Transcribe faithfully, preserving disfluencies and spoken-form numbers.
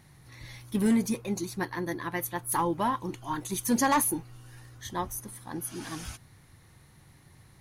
Gewöhne dir endlich mal an, deinen Arbeitsplatz sauber und ordentlich zu hinterlassen, schnauzte Franz ihn an.